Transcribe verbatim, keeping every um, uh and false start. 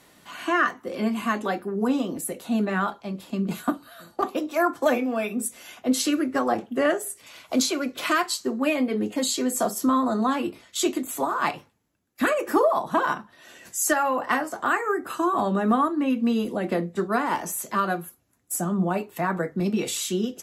hat, and it had like wings that came out and came down like airplane wings. And she would go like this, and she would catch the wind. And because she was so small and light, she could fly. Kind of cool, huh? So as I recall, my mom made me like a dress out of some white fabric, maybe a sheet.